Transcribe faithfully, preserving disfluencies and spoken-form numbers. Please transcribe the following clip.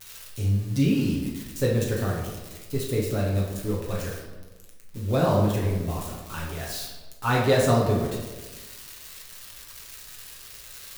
"Indeed," said Mister Carnegie, his face lighting up with real pleasure. "Well, Mister Higginbotham, I guess. I guess I'll do it."